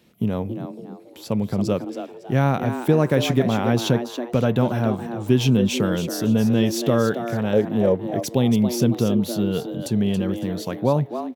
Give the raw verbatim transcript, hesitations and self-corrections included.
you know, you know someone comes someone up, comes up yeah, yeah, I feel like I, I should like get my eyes checked, checked, but I don't have, have vision insurance. insurance. And then they start kind of, you know, explaining symptoms uh, to me and everything. It's like, well,